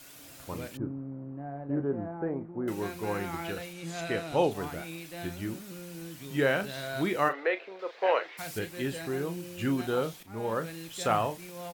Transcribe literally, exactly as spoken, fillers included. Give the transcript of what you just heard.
twenty-two. You didn't think we were going to just skip over that, did you? Yes, we are making the point that Israel, Judah, North, South,